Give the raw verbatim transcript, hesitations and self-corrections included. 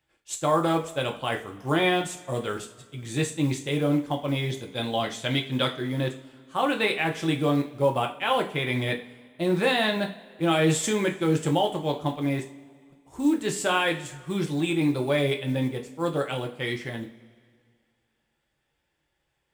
Startups that apply for grants, or there's existing state-owned companies that then launch semiconductor units. How do they actually go, go about allocating it? And then, you know, I assume it goes to multiple companies. Who decides who's leading the way and then gets further allocation?